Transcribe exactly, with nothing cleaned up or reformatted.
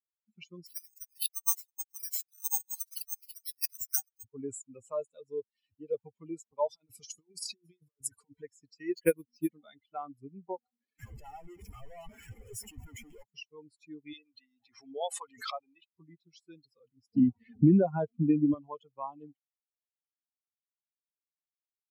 Verschwörungstheorien sind nicht nur was für Populisten, aber ohne Verschwörungstheorien hätte es keine Populisten. Das heißt also, jeder Populist braucht eine Verschwörungstheorie, weil sie Komplexität reduziert und einen klaren Sündenbock darlegt. Aber es gibt natürlich auch Verschwörungstheorien, die, die humorvoll, die gerade nicht politisch sind. Das ist allerdings die Minderheit von denen, die man heute wahrnimmt.